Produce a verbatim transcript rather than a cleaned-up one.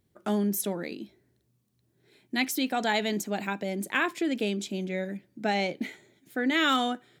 own story. Next week, I'll dive into what happens after the game changer, but for now,